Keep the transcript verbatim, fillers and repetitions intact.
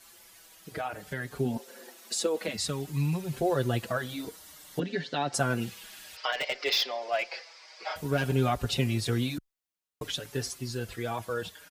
Got it. Very cool. So, okay. So moving forward, like, are you, what are your thoughts on, on additional like revenue opportunities? Or you like this, these are the three offers.